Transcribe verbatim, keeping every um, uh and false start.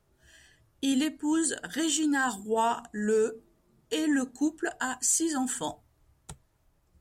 Il épouse Régina Roy le et le couple a six enfants.